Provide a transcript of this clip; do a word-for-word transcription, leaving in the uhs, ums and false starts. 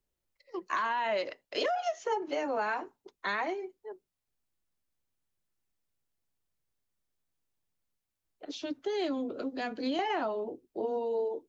Ai, eu ia saber lá. Ai, eu chutei o, o Gabriel, o